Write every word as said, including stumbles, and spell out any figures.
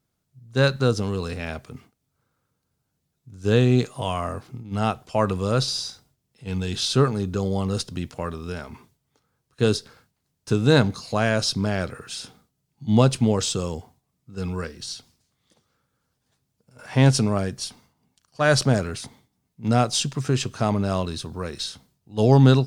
That doesn't really happen. They are not part of us, and they certainly don't want us to be part of them. Because to them, class matters much more so than race. Hansen writes, class matters, not superficial commonalities of race. Lower middle